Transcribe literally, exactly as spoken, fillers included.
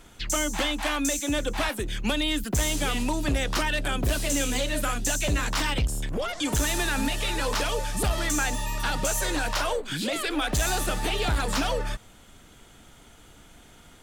Firm bank, I'm making a deposit. Money is the thing, I'm moving that product. I'm ducking them haters, I'm ducking narcotics. What? You claiming I'm making no dough? So in my I bustin' her throat. Mason Margiela, so pay your house, no.